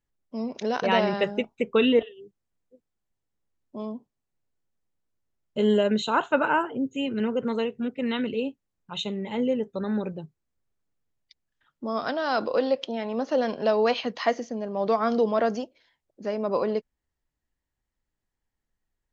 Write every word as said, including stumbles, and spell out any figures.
مم. لا ده. يعني انت سبت كل ال... مم. ال- مش عارفة بقى انت من وجهة نظرك ممكن نعمل ايه عشان نقلل التنمر ده؟ ما انا بقولك يعني مثلا لو واحد حاسس ان الموضوع عنده مرضي، زي ما بقولك